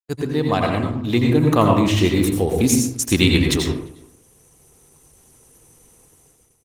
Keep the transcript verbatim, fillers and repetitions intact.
അദ്ദേഹത്തിന്റെ മരണം Lincoln county Sharif office സ്ഥിരീകരിച്ചു.